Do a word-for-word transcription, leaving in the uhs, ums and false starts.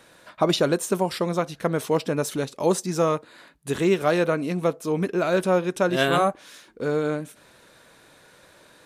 habe ich ja letzte Woche schon gesagt, ich kann mir vorstellen, dass vielleicht aus dieser Drehreihe dann irgendwas so Mittelalter-ritterlich ja. war. Äh,